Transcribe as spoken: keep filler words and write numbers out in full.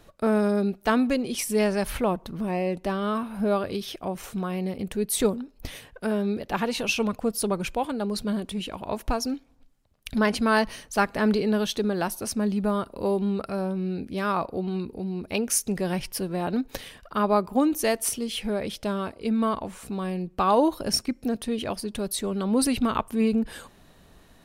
ähm, dann bin ich sehr, sehr flott, weil da höre ich auf meine Intuition. Ähm, da hatte ich auch schon mal kurz drüber gesprochen, da muss man natürlich auch aufpassen. Manchmal sagt einem die innere Stimme, lass das mal lieber, um ähm, ja, um, um Ängsten gerecht zu werden. Aber grundsätzlich höre ich da immer auf meinen Bauch. Es gibt natürlich auch Situationen, da muss ich mal abwägen.